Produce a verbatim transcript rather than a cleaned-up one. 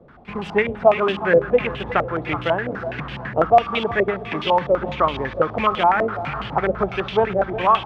You can see Toggle is the biggest of Soccer friends. And God's been the biggest, he's also the strongest. So come on guys, I'm going to push this really heavy block.